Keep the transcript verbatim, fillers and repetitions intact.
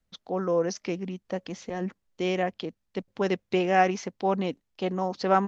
colores, que grita, que se altera, que te puede pegar y se pone, que no se va